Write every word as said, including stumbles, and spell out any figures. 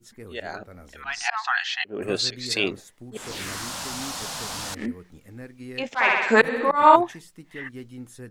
Yeah, and my dad started shaving when he was sixteen. If I could grow,